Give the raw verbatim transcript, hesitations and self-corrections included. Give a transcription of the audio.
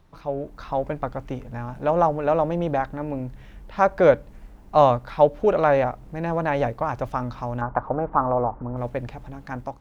เขาเขาเป็นปกติแล้วแล้วเราแล้วเราไม่มีแบ็คนะมึงถ้าเกิดเออเขาพูดอะไรอ่ะไม่แน่ว่านายใหญ่ก็อาจจะฟังเขานะแต่เขาไม่ฟังเราหรอกมึงเราเป็นแค่พนักงานตอก